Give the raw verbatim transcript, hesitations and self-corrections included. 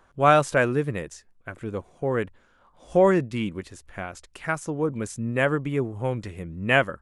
Whilst I live in it, after the horrid, horrid deed which has passed, Castlewood must never be a home to him, never.